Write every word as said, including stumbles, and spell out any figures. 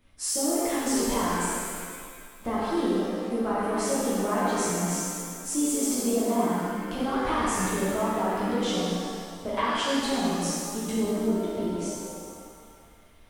So it comes to pass that he, who by forsaking righteousness ceases to be a man, cannot pass into a godlike condition, but actually turns into a brute beast.